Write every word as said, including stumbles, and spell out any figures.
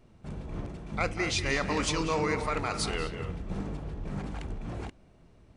Отлично, я получил новую информацию.